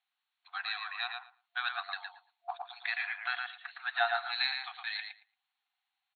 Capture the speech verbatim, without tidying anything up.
बढ़िया बढ़िया। मैं बताता हूँ, आपको कैरेक्टर इसमें ज़्यादा मिले तो फिर